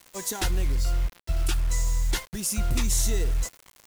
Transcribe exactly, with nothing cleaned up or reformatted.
What y'all niggas? B C P shit.